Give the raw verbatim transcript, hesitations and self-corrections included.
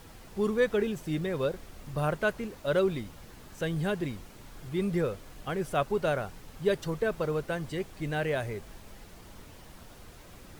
पूर्वेकडील सीमेवर भारतातील अरवली, सह्याद्री, विंध्य आणि सापुतारा या छोट्या पर्वतांचे किनारे आहेत.